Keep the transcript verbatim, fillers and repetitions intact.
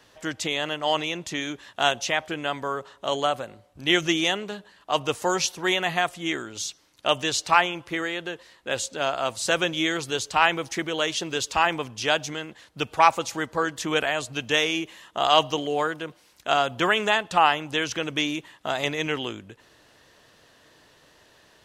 chapter ten and on into uh, chapter number eleven. Near the end of the first three and a half years of this time period that's, uh, of seven years, this time of tribulation, this time of judgment, the prophets referred to it as the day uh, of the Lord. Uh, during that time, there's going to be uh, an interlude.